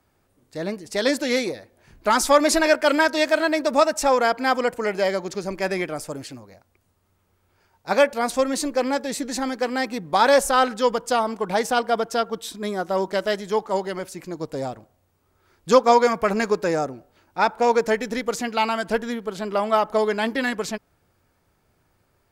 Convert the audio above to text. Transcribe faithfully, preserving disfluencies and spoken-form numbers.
Challenge challenge तो यही है। ट्रांसफॉर्मेशन अगर करना है तो ये करना, नहीं तो बहुत अच्छा हो रहा है, अपने आप उलट पुलट जाएगा कुछ कुछ, हम कह देंगे ट्रांसफॉर्मेशन हो गया। अगर ट्रांसफॉर्मेशन करना है तो इसी दिशा में करना है कि बारह साल जो बच्चा, हमको ढाई साल का बच्चा कुछ नहीं आता, वो कहता है जी जो कहोगे मैं सीखने को तैयार हूँ, जो कहोगे मैं पढ़ने को तैयार हूँ। आप कहोगे तैंतीस परसेंट लाना, मैं तैंतीस परसेंट लाऊंगा, आप कहोगे निन्यानवे परसेंट।